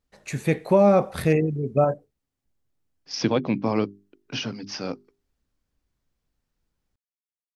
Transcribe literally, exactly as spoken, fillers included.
Tu fais quoi après le bac? C'est vrai qu'on parle jamais de ça.